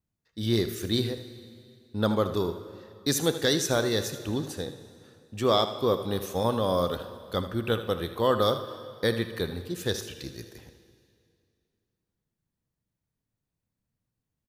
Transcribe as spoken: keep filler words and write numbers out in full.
یہ فری ہے۔ نمبر دو، اس میں کئی سارے ایسے ٹولز ہیں جو آپ کو اپنے فون اور کمپیوٹر پر ریکارڈ اور ایڈٹ کرنے کی فیسلٹی دیتے ہیں۔